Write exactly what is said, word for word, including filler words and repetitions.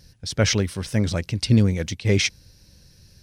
especially for things like continuing education.